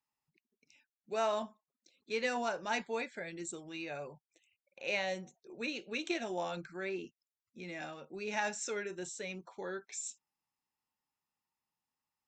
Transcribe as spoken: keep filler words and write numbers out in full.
Well, you know what? My boyfriend is a Leo, and we we get along great. You know, we have sort of the same quirks.